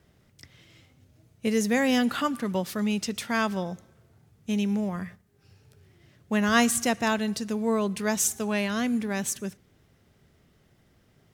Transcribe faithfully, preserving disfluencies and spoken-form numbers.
It is very uncomfortable for me to travel anymore. When I step out into the world dressed the way I'm dressed with